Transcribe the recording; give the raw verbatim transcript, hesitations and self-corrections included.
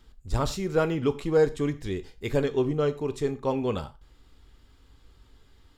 ঝাঁসির রানি লক্ষ্মীবাঈয়ের চরিত্রে এখানে অভিনয় করছেন কঙ্গনা